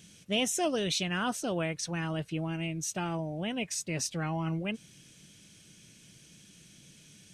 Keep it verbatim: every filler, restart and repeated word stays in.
This solution also works well if you want to install a Linux distro on Windows.